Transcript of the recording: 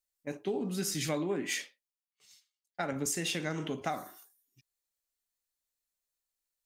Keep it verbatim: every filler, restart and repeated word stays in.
é todos esses valores, cara, você chegar no total